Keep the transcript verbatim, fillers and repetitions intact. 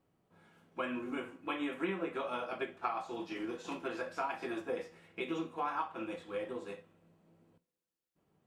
When, when you've really got a, a big parcel due, that's something as exciting as this, it doesn't quite happen this way, does it?